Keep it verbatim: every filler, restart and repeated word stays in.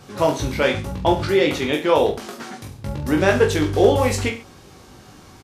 Concentrate on creating a goal. Remember to always keep